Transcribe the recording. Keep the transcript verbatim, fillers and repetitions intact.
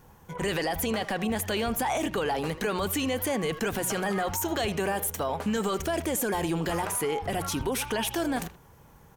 Rewelacyjna kabina stojąca Ergoline. Promocyjne ceny, profesjonalna obsługa i doradztwo. Nowo otwarte Solarium Galaxy. Racibórz, Klasztorna.